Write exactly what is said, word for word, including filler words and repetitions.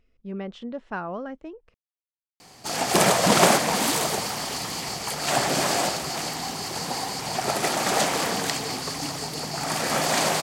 You mentioned a fowl, I think?